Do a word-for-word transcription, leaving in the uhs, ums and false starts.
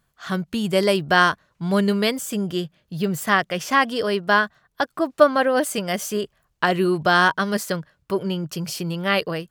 ꯍꯝꯄꯤꯗ ꯂꯩꯕ ꯃꯣꯅꯨꯃꯦꯟꯠꯁꯤꯡꯒꯤ ꯌꯨꯝꯁꯥ ꯀꯩꯁꯥꯒꯤ ꯑꯣꯏꯕ ꯑꯀꯨꯞꯄ ꯃꯔꯣꯜꯁꯤꯡ ꯑꯁꯤ ꯑꯔꯨꯕ ꯑꯃꯁꯨꯡ ꯄꯨꯛꯅꯤꯡ ꯆꯤꯡꯁꯤꯟꯅꯤꯡꯉꯥꯏ ꯑꯣꯏ꯫